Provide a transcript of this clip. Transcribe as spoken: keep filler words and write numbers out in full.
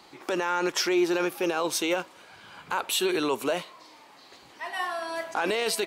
banana trees and everything else here. Absolutely lovely. Hello. And here's the